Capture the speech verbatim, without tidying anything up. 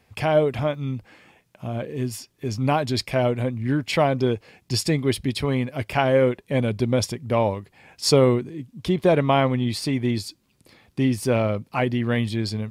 Coyote hunting uh, is is not just coyote hunting. You're trying to distinguish between a coyote and a domestic dog. So keep that in mind when you see these these uh, I D ranges and